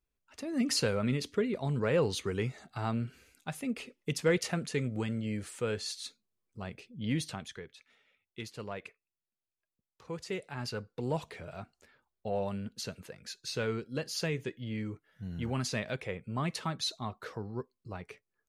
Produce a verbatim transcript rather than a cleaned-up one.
I don't think so. I mean, it's pretty on rails, really. Um, I think it's very tempting when you first like use TypeScript is to like put it as a blocker on certain things. So let's say that you hmm. you want to say, okay, my types are cor- like